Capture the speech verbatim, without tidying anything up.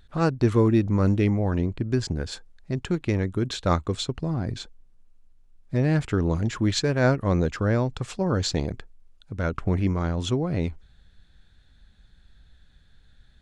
Pod devoted Monday morning to business and took in a good stock of supplies. And after lunch we set out on the trail to Florissant, about twenty miles away.